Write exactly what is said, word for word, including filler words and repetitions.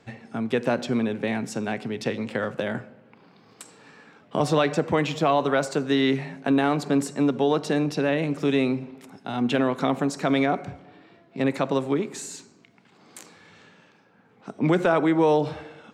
um, get that to him in advance, and that can be taken care of there. I'd also like to point you to all the rest of the announcements in the bulletin today, including um, General Conference coming up in a couple of weeks. With that, we will